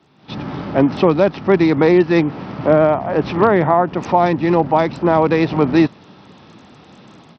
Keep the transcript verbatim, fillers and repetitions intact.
And so that's pretty amazing. Uh, it's very hard to find, you know, bikes nowadays with these